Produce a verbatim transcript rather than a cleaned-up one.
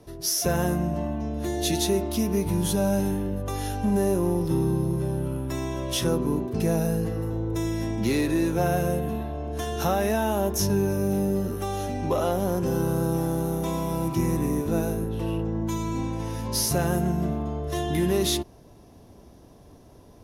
Sen çiçek gibi güzel, ne olur çabuk gel. Geri ver hayatı bana, geri ver. Sen güneş